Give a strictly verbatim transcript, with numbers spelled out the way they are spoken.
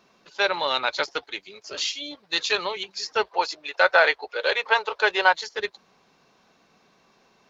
fermă în această privință și, de ce nu, există posibilitatea recuperării, pentru că din aceste